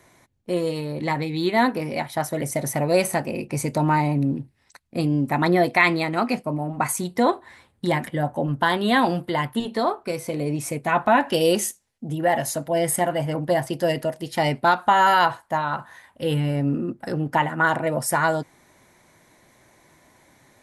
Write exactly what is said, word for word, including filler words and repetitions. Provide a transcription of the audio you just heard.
Eh, la bebida, que allá suele ser cerveza, que, que se toma en, en tamaño de caña, ¿no? Que es como un vasito, y a- lo acompaña un platito que se le dice tapa, que es diverso. Puede ser desde un pedacito de tortilla de papa hasta eh, un calamar rebozado.